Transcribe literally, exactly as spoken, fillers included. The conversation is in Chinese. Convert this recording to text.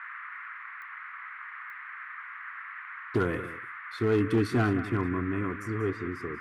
对，所以就像以前我们没有智慧型手机。